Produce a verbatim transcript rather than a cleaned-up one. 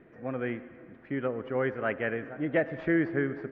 One of the few little joys that I get is you get to choose who